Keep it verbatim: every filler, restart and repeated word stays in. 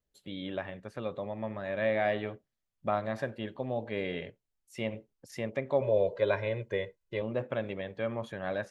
si la gente se lo toma a manera de gallo, van a sentir como que sien- sienten como que la gente tiene un desprendimiento emocional